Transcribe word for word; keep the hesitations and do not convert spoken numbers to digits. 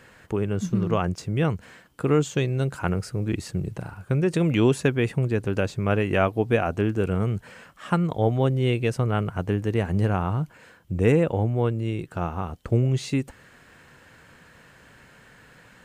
보이는 순으로 음. 안 치면 그럴 수 있는 가능성도 있습니다. 그런데 지금 요셉의 형제들, 다시 말해 야곱의 아들들은 한 어머니에게서 난 아들들이 아니라 네 어머니가 동시